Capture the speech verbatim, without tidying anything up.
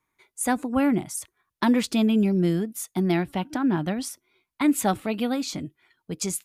self-awareness, understanding your moods and their effect on others, and self-regulation, which is